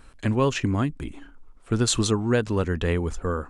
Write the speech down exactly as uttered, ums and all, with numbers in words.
And well she might be, for this was a red-letter day with her.